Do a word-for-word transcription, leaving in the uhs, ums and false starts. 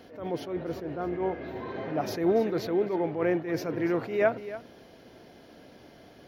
Estamos hoy presentando la segunda, el segundo componente de esa trilogía.